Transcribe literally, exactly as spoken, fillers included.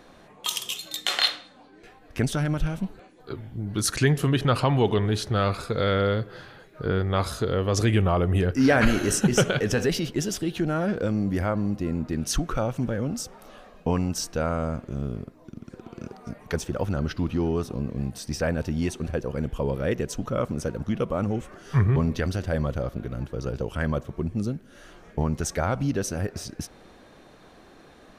Kennst du Heimathafen? Es klingt für mich nach Hamburg und nicht nach, äh, nach äh, was Regionalem hier. Ja, nee, es ist, tatsächlich ist es regional. Ähm, wir haben den, den Zughafen bei uns und da äh, ganz viele Aufnahmestudios und, und Designateliers und halt auch eine Brauerei. Der Zughafen ist halt am Güterbahnhof mhm. und die haben es halt Heimathafen genannt, weil sie halt auch Heimat verbunden sind. Und das Gabi, das ist, ist